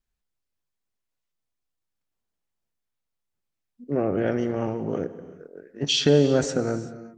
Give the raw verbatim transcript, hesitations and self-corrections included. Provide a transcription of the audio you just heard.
ما يعني ما هو الشاي مثلا.